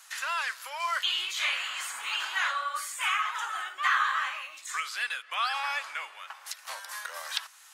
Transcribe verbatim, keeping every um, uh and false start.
Time for E J's Reno Saturday Night. Presented by no one. Oh my gosh.